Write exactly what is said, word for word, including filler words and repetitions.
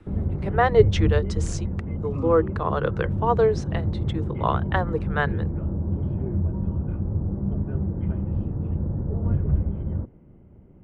and commanded Judah to seek the Lord God of their fathers, and to do the law and the commandment.